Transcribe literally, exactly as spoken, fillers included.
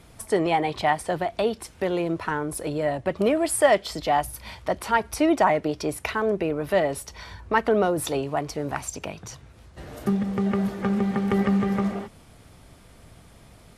In the N H S over eight billion pounds a year, but new research suggests that type two diabetes can be reversed. Michael Mosley went to investigate.